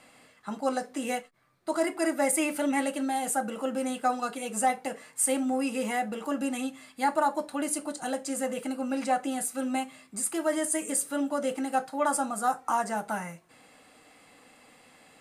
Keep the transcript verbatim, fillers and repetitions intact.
हमको लगती है। तो करीब करीब वैसे ही फिल्म है, लेकिन मैं ऐसा बिल्कुल भी नहीं कहूँगा कि एग्जैक्ट सेम मूवी ही है, बिल्कुल भी नहीं। यहाँ पर आपको थोड़ी सी कुछ अलग चीज़ें देखने को मिल जाती हैं इस फिल्म में, जिसकी वजह से इस फिल्म को देखने का थोड़ा सा मज़ा आ जाता है।